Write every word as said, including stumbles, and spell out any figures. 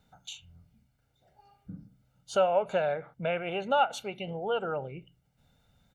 So, okay, maybe he's not speaking literally,